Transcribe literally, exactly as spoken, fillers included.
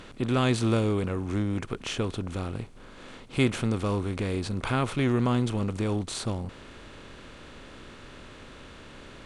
It lies low in a rude but sheltered valley, hid from the vulgar gaze, and powerfully reminds one of the old song.